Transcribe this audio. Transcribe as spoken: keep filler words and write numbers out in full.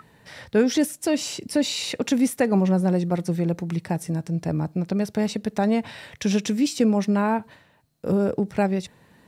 To już jest coś, coś oczywistego. Można znaleźć bardzo wiele publikacji na ten temat. Natomiast pojawia się pytanie, czy rzeczywiście można y, uprawiać